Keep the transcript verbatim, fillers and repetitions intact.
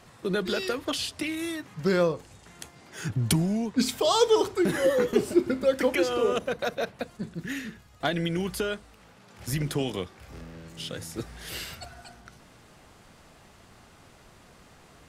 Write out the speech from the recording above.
Und er bleibt einfach stehen. Wer? Du? Ich fahr doch, Digga. Da komm ich doch. Eine Minute, sieben Tore. Scheiße.